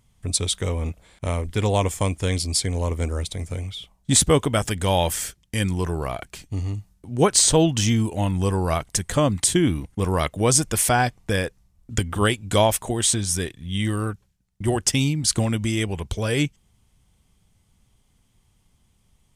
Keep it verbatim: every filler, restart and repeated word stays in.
Francisco and uh, did a lot of fun things and seen a lot of interesting things. You spoke about the golf in Little Rock. Mm-hmm. What sold you on Little Rock to come to Little Rock? Was it the fact that the great golf courses that your your team's going to be able to play?